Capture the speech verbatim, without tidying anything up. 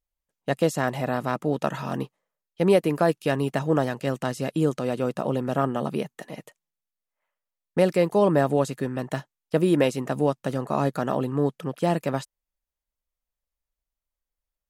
ja kesään heräävää puutarhaani, ja mietin kaikkia niitä hunajan keltaisia iltoja, joita olimme rannalla viettäneet. Melkein kolmea vuosikymmentä ja viimeisintä vuotta, jonka aikana olin muuttunut järkevästi